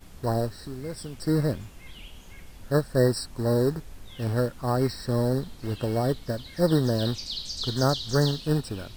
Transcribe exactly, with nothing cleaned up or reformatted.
While she listened to him, her face glowed and her eyes shone with a light that every man could not bring into them.